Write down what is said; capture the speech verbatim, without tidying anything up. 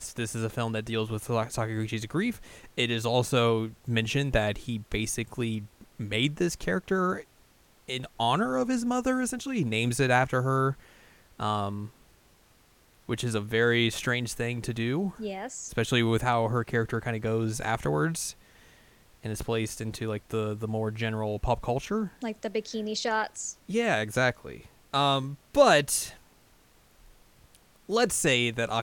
this is a film that deals with Sakaguchi's grief. It is also mentioned that he basically made this character in honor of his mother, essentially. He names it after her, um, which is a very strange thing to do. Yes. Especially with how her character kind of goes afterwards and is placed into like the, the more general pop culture. Like the bikini shots. Yeah, exactly. Um, but let's say that